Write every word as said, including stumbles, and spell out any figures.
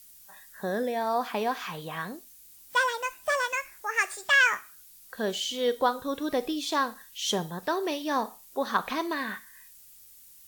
河流还有海洋。再来呢？再来呢？我好期待哦！可是光秃秃的地上什么都没有，不好看嘛。